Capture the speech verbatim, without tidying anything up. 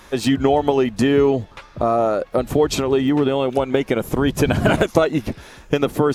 as you normally do. Uh, unfortunately, you were the only one making a three tonight. I thought you, in the first